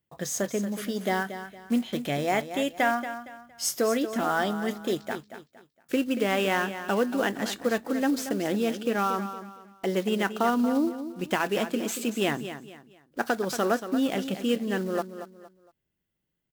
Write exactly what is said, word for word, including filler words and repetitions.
قصة مفيدة من حكايات تيتا. ستوري تايم with تيتا. في البداية أود أن أشكر كل مستمعي الكرام الذين قاموا بتعبئة الاستبيان. لقد وصلتني الكثير من الملاحظات